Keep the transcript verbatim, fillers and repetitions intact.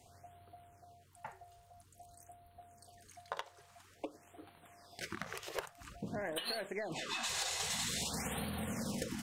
Alright, let's try this again.